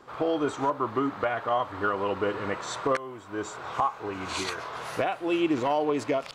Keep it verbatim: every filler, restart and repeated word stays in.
pull this rubber boot back off here a little bit and expose this hot lead here. That lead has always got